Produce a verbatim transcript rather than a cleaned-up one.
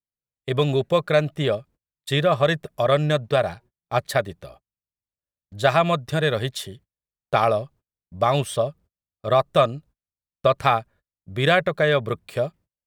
ଏବଂ ଉପକ୍ରାନ୍ତୀୟ ଚିରହରିତ୍ ଅରଣ୍ୟ ଦ୍ୱାରା ଆଚ୍ଛାଦିତ, ଯାହା ମଧ୍ୟରେ ରହିଛି ତାଳ, ବାଉଁଶ, ରତନ୍ ତଥା ବିରାଟକାୟ ବୃକ୍ଷ ।